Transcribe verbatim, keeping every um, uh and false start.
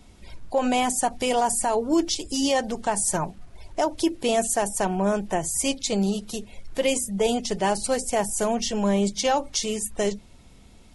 Começa pela saúde e educação. É o que pensa Samantha Sitnik, presidente da Associação de Mães de Autistas